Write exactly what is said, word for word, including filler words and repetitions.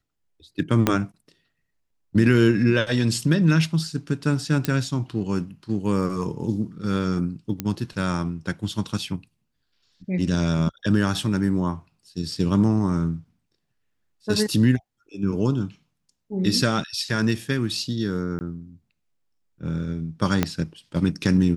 C'était pas mal. Mais le Lion's Mane, là, je pense que ça peut être assez intéressant pour, euh, pour euh, aug- euh, augmenter ta, ta concentration et Ok. la amélioration de la mémoire. C'est c'est vraiment, euh, Ça ça veut- stimule les neurones et Oui. ça, c'est un effet aussi, euh, euh, pareil, ça te permet de calmer